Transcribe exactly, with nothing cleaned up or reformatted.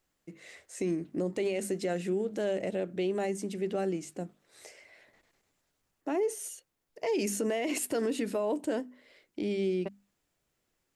Sim, não tem essa de ajuda, era bem mais individualista. Mas é isso, né? Estamos de volta e